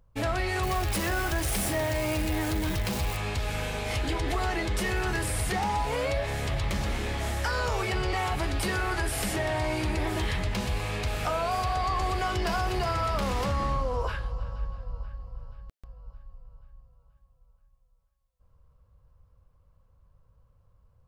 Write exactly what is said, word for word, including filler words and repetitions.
No, you won't do the same. You wouldn't do the same. Oh, you never do the same. Oh, no, no, no.